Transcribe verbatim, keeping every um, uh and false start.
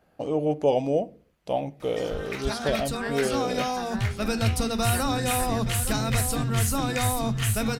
euros par mois. Donc, euh, je serais un peu...